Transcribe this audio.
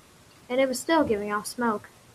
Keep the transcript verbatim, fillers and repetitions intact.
And it was still giving off smoke.